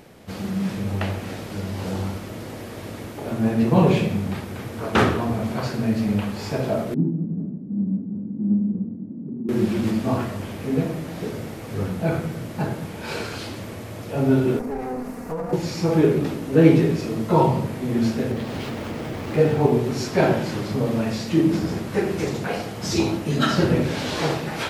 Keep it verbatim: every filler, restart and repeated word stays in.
And they're demolishing on a fascinating setup. Really to his mind. Do you know? Right. Oh. And the Soviet ladies have gone, he used to get hold of the scouts, as one of my students, and say, take this place, see, instantly.